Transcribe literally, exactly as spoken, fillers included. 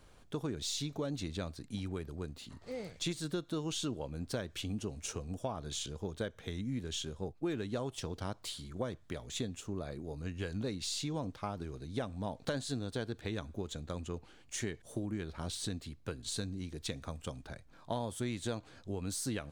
都会有膝关节这样子异位的问题。嗯，其实这都是我们在品种纯化的时候，在培育的时候，为了要求它体外表现出来我们人类希望它的有的样貌，但是呢，在这培养过程当中，却忽略了它身体本身的一个健康状态。哦，所以这样我们饲养